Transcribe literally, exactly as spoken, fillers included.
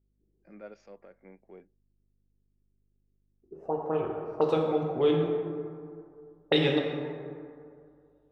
Andar a saltar como um coelho. Saltar, saltar como um coelho. Aí eu não.